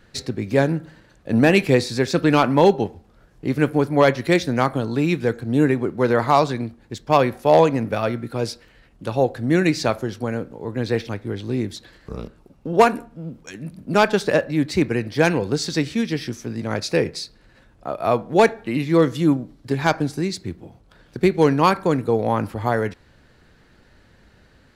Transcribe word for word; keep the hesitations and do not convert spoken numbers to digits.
To begin, in many cases, they're simply not mobile. Even if with more education, they're not going to leave their community where their housing is probably falling in value because the whole community suffers when an organization like yours leaves. Right. One, not just at U T, but in general, this is a huge issue for the United States. Uh, uh, what is your view that happens to these people? The people who are not going to go on for higher education?